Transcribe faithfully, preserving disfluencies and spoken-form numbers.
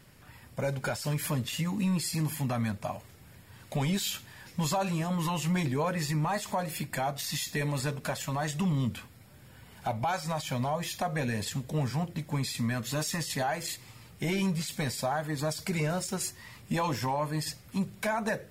para a educação infantil e o ensino fundamental. Com isso, nos alinhamos aos melhores e mais qualificados sistemas educacionais do mundo. A Base Nacional estabelece um conjunto de conhecimentos essenciais e indispensáveis às crianças e aos jovens em cada etapa